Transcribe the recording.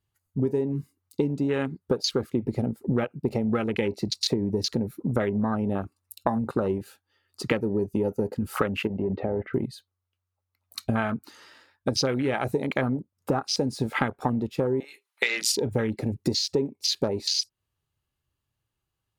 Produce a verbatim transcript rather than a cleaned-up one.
within India, but swiftly became, re- became relegated to this kind of very minor enclave together with the other kind of French Indian territories. Um, and so, yeah, I think um, that sense of how Pondicherry is a very kind of distinct space